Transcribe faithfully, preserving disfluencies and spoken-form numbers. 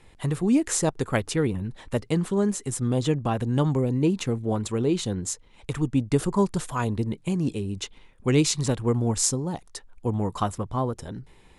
And if we accept the criterion that influence is measured by the number and nature of one's relations, it would be difficult to find in any age relations that were more select or more cosmopolitan.